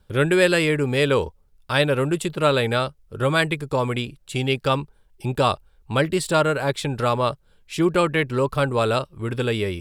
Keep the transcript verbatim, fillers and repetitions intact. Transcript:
రెండువేల ఏడు మేలో ఆయన రెండు చిత్రాలైన రొమాంటిక్ కామెడీ చీనీ కమ్ ఇంకా multi starrer action drama shootout at Lokhandwala విడుదలయ్యాయి.